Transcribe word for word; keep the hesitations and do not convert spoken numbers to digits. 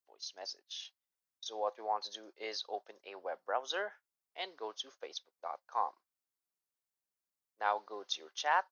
voice message. So what we want to do is open a web browser and go to facebook dot com. Now go to your chat